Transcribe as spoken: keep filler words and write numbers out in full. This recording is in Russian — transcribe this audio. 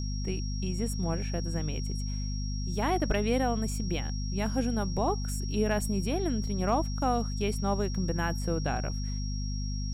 ты изи сможешь это заметить. Я это проверила на себе. Я хожу на бокс, и раз в неделю на тренировках есть новые комбинации ударов.